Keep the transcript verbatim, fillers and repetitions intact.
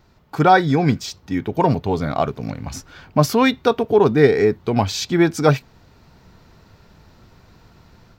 暗い夜道っていうところも当然あると思います。まあ、そういったところで、えっとまあ、識別が